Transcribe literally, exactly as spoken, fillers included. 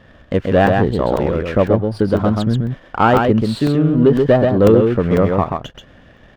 "If that is all your trouble," said the huntsman, "I can soon lift that load from your heart."